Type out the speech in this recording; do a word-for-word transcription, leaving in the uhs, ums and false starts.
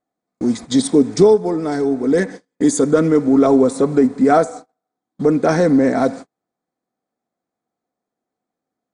जिसको जो बोलना है वो बोले। इस सदन में बोला हुआ शब्द इतिहास बनता है। मैं आज